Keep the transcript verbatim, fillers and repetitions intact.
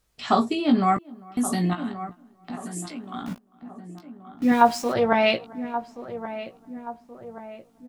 healthy and normalized and not as a stigma. You're absolutely right. You're absolutely right. You're absolutely right.